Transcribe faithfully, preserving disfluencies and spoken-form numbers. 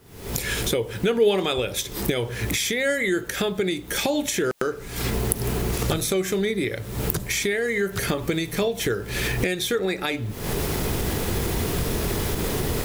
So number one on my list, you know, share your company culture on social media. Share your company culture. And certainly I